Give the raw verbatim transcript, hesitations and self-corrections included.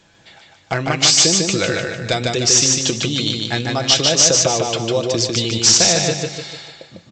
are much simpler than they seem to be, and much less about what is being said,